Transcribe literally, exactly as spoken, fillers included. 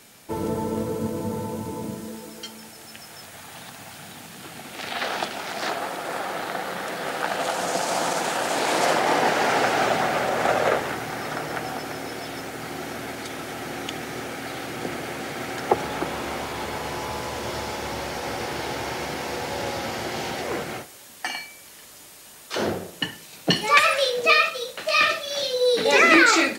去